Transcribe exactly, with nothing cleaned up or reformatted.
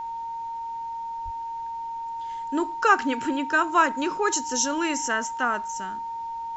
ну как не паниковать не хочется же лысой остаться